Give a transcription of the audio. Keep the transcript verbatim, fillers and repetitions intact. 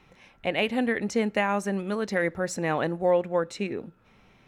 and eight hundred ten thousand military personnel in World War Two.